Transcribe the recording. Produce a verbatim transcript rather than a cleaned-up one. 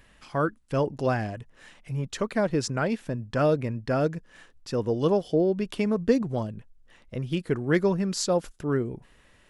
Hart felt glad, and he took out his knife and dug and dug till the little hole became a big one, and he could wriggle himself through.